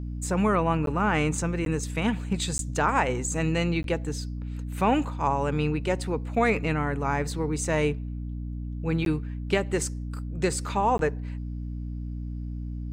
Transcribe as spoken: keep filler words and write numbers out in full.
somewhere along the line, somebody in this family just dies. And then you get this phone call. I mean, we get to a point in our lives where we say, when you get this this call that